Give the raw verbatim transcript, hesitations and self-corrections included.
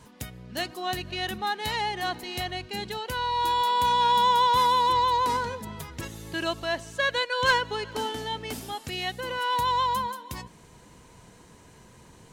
De cualquier manera tiene que llorar. Tropecé de nuevo y con la misma piedra